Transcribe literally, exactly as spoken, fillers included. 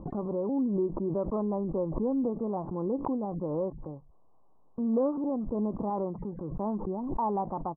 sobre un líquido con la intención de que las moléculas de este logren penetrar en su sustancia a la capacidad